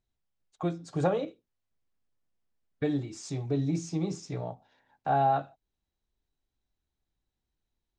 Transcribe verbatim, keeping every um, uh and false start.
Scu- scusami? Bellissimo, bellissimissimo. Eh,